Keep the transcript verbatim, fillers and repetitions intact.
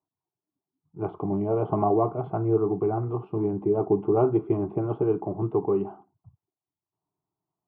Las comunidades amahuacas han ido recuperando su identidad cultural diferenciándose del conjunto kolla.